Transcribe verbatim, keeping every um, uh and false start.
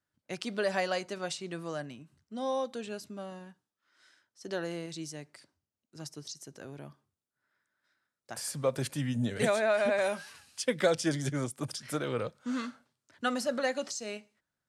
Jaký byly highlighty vaší dovolený? No, to, že jsme si dali řízek za sto třicet euro. Tak. Ty jsi byla teď v té Vídni, víš? Jo, jo, jo, jo. Čekal ti řízek za sto třicet euro. Mm-hmm. No, my jsme byli jako tři.